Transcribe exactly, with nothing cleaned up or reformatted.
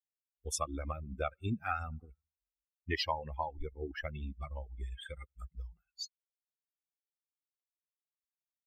مسلماً در این امر نشانه‌های روشنی برای خردمندان است.